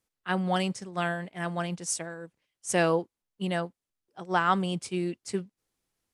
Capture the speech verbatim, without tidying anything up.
I'm wanting to learn and I'm wanting to serve. So, you know, allow me to to